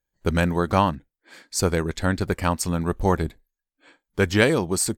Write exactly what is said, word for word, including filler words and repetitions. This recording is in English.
The men were gone, so they returned to the council and reported, "The jail was